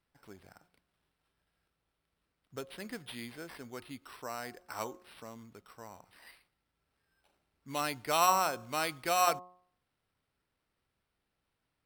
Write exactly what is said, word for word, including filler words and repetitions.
Exactly that. But think of Jesus and what he cried out from the cross. My God, my God,